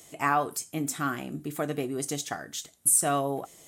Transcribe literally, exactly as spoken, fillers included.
out in time before the baby was discharged. So